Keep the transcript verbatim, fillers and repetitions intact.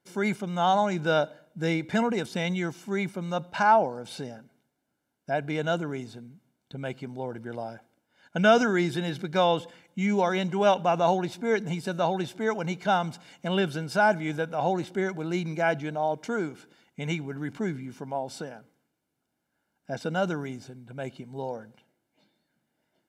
free from not only the, the penalty of sin, you're free from the power of sin. That'd be another reason to make Him Lord of your life. Another reason is because you are indwelt by the Holy Spirit. And He said the Holy Spirit, when He comes and lives inside of you, that the Holy Spirit would lead and guide you in all truth. And He would reprove you from all sin. That's another reason to make Him Lord.